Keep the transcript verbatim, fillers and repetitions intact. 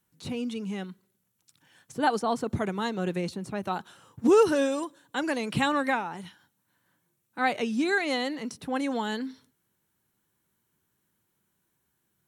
changing him. So that was also part of my motivation. So I thought, woohoo, I'm going to encounter God. All right, a year in, into twenty-one,